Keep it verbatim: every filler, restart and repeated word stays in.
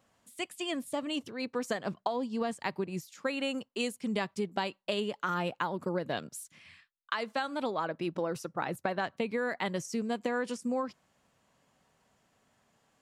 sixty and seventy-three percent of all U S equities trading is conducted by A I algorithms. I've found that a lot of people are surprised by that figure and assume that there are just more